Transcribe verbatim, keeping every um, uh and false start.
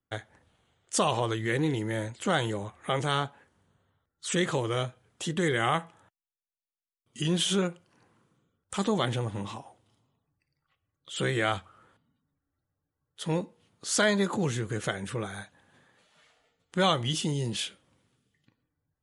造好的园林里面转悠，让他随口的提对联、吟诗，他都完成得很好。所以啊，从三爷这个故事就可以反映出来，不要迷信运势，